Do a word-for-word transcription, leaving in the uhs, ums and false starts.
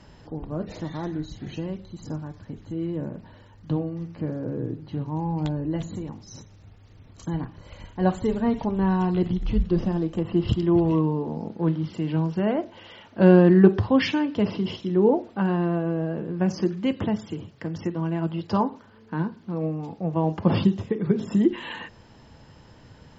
qu'on vote sera le sujet qui sera traité euh, donc euh, durant euh, la séance. Voilà. Alors c'est vrai qu'on a l'habitude de faire les cafés philo au, au lycée Jean Zay. Euh, le prochain café philo euh, va se déplacer, comme c'est dans l'air du temps. Hein, on, on va en profiter aussi.